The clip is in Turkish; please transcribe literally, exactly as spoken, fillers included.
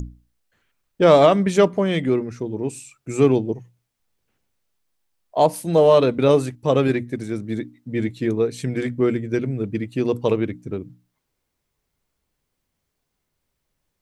Ya hem bir Japonya görmüş oluruz. Güzel olur. Aslında var ya birazcık para biriktireceğiz bir, bir iki yıla. Şimdilik böyle gidelim de bir iki yıla para biriktirelim.